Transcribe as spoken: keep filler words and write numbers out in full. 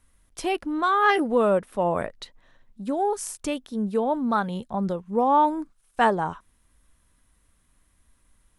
Take my word for it. You're staking your money on the wrong fella.